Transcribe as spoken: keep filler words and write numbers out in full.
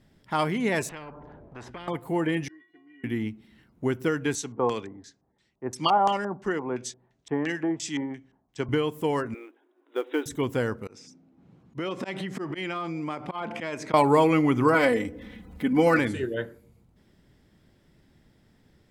how he has helped the spinal cord injury community with their disabilities. It's my honor and privilege to introduce you to Bill Thornton, the physical therapist. Bill, thank you for being on my podcast called Rolling with Ray. Good morning. Good to see you, Ray.